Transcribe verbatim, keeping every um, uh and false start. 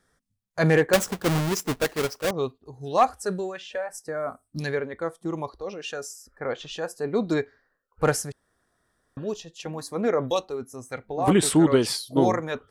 Американские коммунисты так и рассказывают. ГУЛАГ це було щастя. Наверняка в тюрмах теж зараз краще щастя. Люди просвіщені, мучать чомусь, вони працюють за зарплату, в лісу коротше, десь, кормять.